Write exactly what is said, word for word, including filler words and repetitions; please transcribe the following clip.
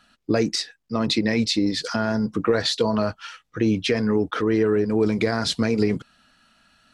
late nineteen eighties and progressed on a pretty general career in oil and gas, mainly